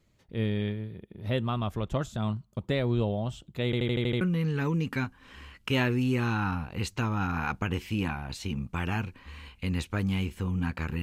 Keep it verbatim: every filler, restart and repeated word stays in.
eh, havde et meget, meget flot touchdown, og derudover også greb... En la única que había, estaba, aparecía sin parar. En España hizo una carrera